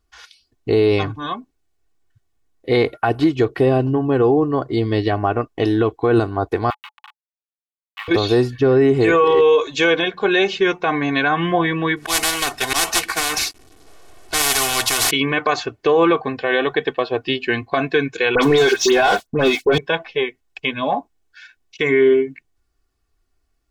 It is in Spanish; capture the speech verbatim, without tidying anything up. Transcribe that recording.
Eh, Ajá. eh, Allí yo quedé número uno y me llamaron el loco de las matemáticas. Uy, Entonces yo dije, eh, yo, yo en el colegio también era muy, muy bueno en matemáticas, pero yo sí me pasó todo lo contrario a lo que te pasó a ti. Yo en cuanto entré a la universidad me di cuenta que, que no, que